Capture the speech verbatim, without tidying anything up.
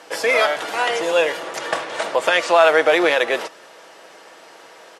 See ya. Bye. See you later. Well, thanks a lot, everybody. We had a good